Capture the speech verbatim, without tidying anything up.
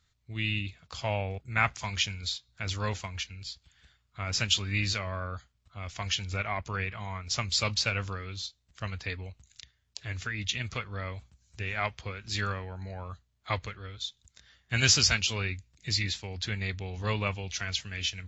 we call map functions as row functions. Uh, essentially, these are uh, functions that operate on some subset of rows from a table, and for each input row, they output zero or more output rows. And this essentially is useful to enable row-level transformation in